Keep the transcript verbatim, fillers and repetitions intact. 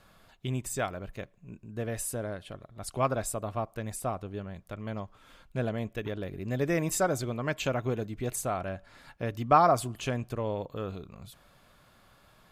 iniziale, perché deve essere, cioè, la squadra è stata fatta in estate ovviamente, almeno nella mente di Allegri. Nell'idea iniziale secondo me c'era quello di piazzare eh, Dybala sul centro, eh,